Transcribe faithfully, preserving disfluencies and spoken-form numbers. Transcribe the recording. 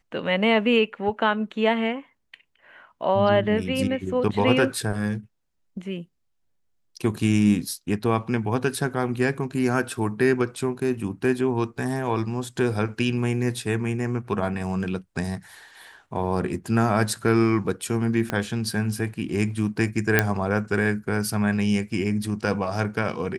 तो मैंने अभी एक वो काम किया है। और जी अभी जी, मैं ये तो सोच रही बहुत हूँ। अच्छा है। जी। क्योंकि ये तो आपने बहुत अच्छा काम किया, क्योंकि यहाँ छोटे बच्चों के जूते जो होते हैं ऑलमोस्ट हर तीन महीने छह महीने में पुराने होने लगते हैं। और इतना आजकल बच्चों में भी फैशन सेंस है कि एक जूते की तरह हमारा तरह का समय नहीं है कि एक जूता बाहर का और